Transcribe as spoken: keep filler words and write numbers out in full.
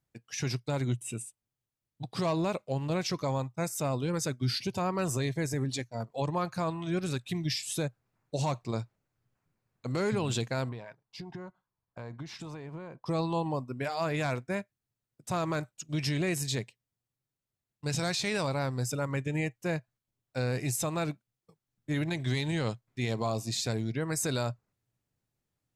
çocuklar güçsüz. Bu kurallar onlara çok avantaj sağlıyor. Mesela güçlü tamamen zayıfı ezebilecek abi. Orman kanunu diyoruz ya, kim güçlüyse o haklı. Böyle olacak abi yani. Çünkü e, güçlü zayıfı kuralın olmadığı bir yerde tamamen gücüyle ezecek. Mesela şey de var abi, mesela medeniyette e, insanlar birbirine güveniyor diye bazı işler yürüyor. Mesela